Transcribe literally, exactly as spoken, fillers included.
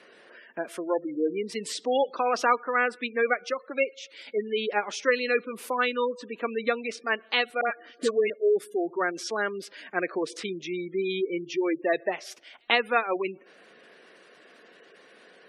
Uh, for Robbie Williams. In sport, Carlos Alcaraz beat Novak Djokovic in the uh, Australian Open final to become the youngest man ever to win all four Grand Slams. And of course, Team G B enjoyed their best ever, a win